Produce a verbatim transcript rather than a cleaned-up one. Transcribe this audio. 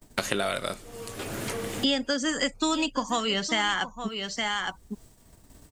La verdad. Y entonces es tu único hobby, o sea, hobby, o sea,